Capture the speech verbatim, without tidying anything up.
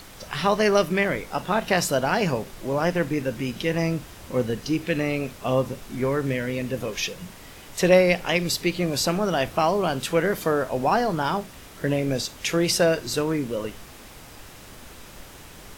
How They Love Mary, a podcast that I hope will either be the beginning or the deepening of your Marian devotion. Today, I'm speaking with someone that I followed on Twitter for a while now. Her name is Teresa Zoe Willie.